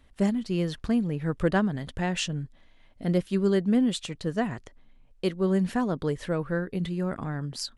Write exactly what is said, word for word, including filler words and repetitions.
Vanity is plainly her predominant passion, and if you will administer to that, it will infallibly throw her into your arms.